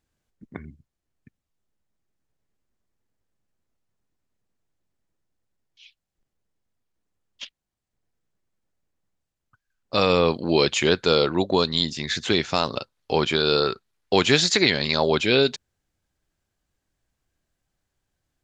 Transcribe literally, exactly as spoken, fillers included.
嗯，呃，我觉得如果你已经是罪犯了，我觉得，我觉得是这个原因啊。我觉得